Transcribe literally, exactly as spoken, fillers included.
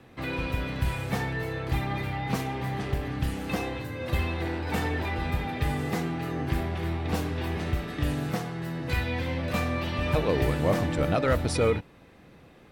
Hello and welcome to another episode